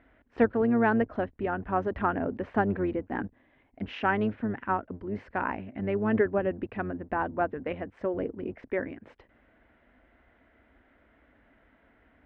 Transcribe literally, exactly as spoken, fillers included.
Circling around the cliff beyond Positano, the sun greeted them, and shining from out a blue sky, and they wondered what had become of the bad weather they had so lately experienced.